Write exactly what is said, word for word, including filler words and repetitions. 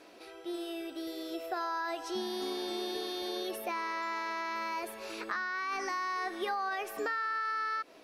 Beautiful Jesus, I love your smile.